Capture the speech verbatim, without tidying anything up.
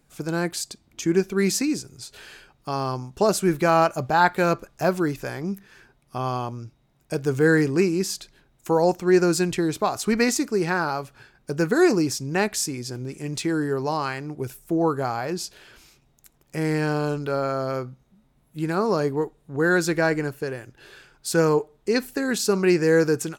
for the next two to three seasons. Um, plus we've got a backup everything, um, at the very least for all three of those interior spots. We basically have, at the very least next season, the interior line with four guys. And, uh, you know, like wh- where is a guy going to fit in? So if there's somebody there that's an